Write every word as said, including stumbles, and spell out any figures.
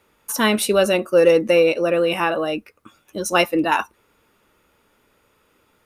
time she wasn't included, they literally had it like, it was life and death.